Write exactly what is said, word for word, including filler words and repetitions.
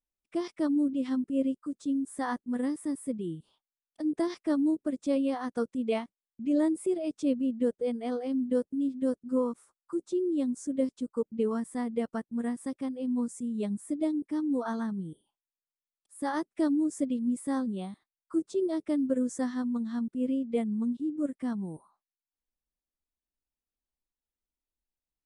Kah kamu dihampiri kucing saat merasa sedih? Entah kamu percaya atau tidak, dilansir e c b dot n l m dot n i h dot gov, kucing yang sudah cukup dewasa dapat merasakan emosi yang sedang kamu alami. Saat kamu sedih misalnya, kucing akan berusaha menghampiri dan menghibur kamu.